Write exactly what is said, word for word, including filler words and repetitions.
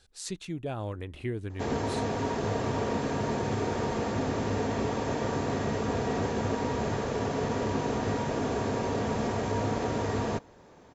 Sit you down and hear the news.